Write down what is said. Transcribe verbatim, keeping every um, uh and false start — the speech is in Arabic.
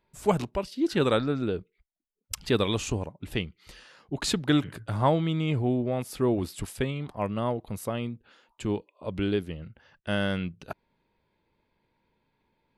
في واحد البارتيه تيهضر على تيهضر على الشهره الفيم وكتب قال لك how many who once rose to fame are now consigned to oblivion and